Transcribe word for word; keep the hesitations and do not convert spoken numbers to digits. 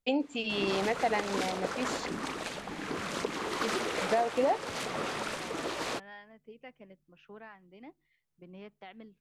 انتي مثلا مفيش انتي بتحبها وكده؟ انا انا تيتا كانت مشهوره عندنا بان هي بتعمل